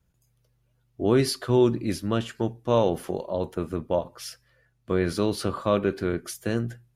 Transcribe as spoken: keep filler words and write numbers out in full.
Voice code is much more powerful out of the box, but is also harder to extend.